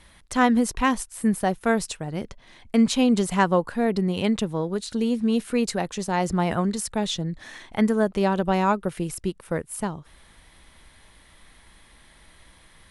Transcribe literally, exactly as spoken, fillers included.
Time has passed since I first read it, and changes have occurred in the interval which leave me free to exercise my own discretion and to let the autobiography speak for itself.